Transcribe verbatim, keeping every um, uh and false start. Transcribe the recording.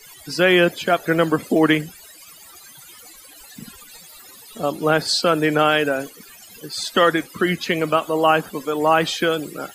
Isaiah chapter number forty. Um, last Sunday night, I started preaching about the life of Elisha, and